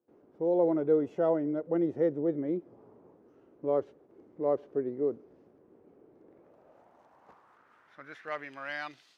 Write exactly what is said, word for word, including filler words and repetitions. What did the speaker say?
So all I want to do is show him that when his head's with me, life's, life's pretty good. So just rub him around.